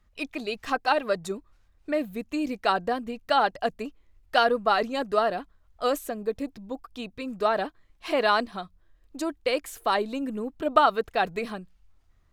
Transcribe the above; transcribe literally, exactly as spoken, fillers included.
ਇੱਕ ਲੇਖਾਕਾਰ ਵਜੋਂ, ਮੈਂ ਵਿੱਤੀ ਰਿਕਾਰਡਾਂ ਦੀ ਘਾਟ ਅਤੇ ਕਾਰੋਬਾਰੀਆਂ ਦੁਆਰਾ ਅਸੰਗਠਿਤ ਬੁੱਕਕੀਪਿੰਗ ਦੁਆਰਾ ਹੈਰਾਨ ਹਾਂ ਜੋ ਟੈਕਸ ਫਾਈਲਿੰਗ ਨੂੰ ਪ੍ਰਭਾਵਿਤ ਕਰਦੇ ਹਨ।